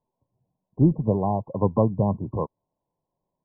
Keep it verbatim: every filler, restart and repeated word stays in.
Due to the lack of a bug bounty program,